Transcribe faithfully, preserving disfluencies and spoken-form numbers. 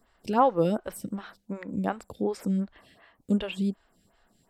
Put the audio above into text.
Ich glaube, es macht einen ganz großen Unterschied,